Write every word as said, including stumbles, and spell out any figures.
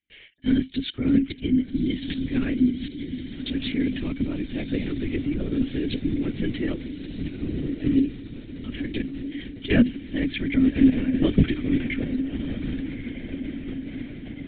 as described in this guidance. Judge here to talk about exactly how big a deal this is and what's entailed. Any affected. Jeff, thanks for joining us. Welcome to Core Metro.